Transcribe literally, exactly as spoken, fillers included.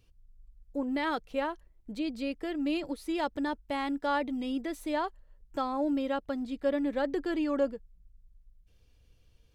उ'न्नै आखेआ जे जेकर में उस्सी अपना पैन कार्ड नेईं दस्सेआ तां ओह् मेरा पंजीकरण रद्द करी ओड़ग।